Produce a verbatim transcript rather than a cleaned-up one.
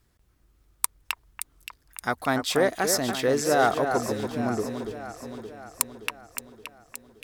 Akwankyerɛ asɛnkyerɛdze a ɔkɔ benkum do.